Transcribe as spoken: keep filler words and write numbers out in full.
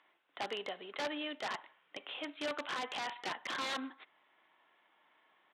w w w dot the kids yoga podcast dot com.